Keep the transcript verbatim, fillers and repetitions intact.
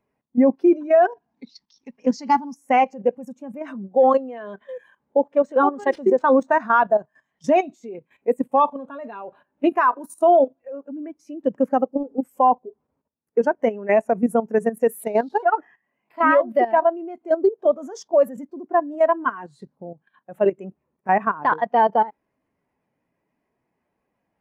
E eu queria... Eu chegava no set, depois eu tinha vergonha, porque eu chegava no set e dizia, essa luz tá errada. Gente, esse foco não tá legal. Vem cá, o som, eu, eu me meti em tudo, porque eu ficava com um foco. Eu já tenho, né, essa visão trezentos e sessenta. Cada. E eu ficava me metendo em todas as coisas, e tudo pra mim era mágico. Eu falei, tem, tá errado. Tá, tá, tá.